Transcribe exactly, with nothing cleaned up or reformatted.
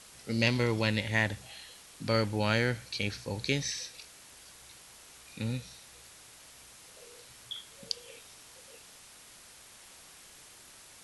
Remember when it had barbed wire? Okay, focus. Hmm.